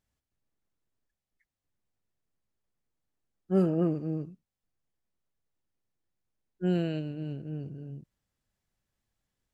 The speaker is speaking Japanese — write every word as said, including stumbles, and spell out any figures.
うんうんうん。うんうんうんうん。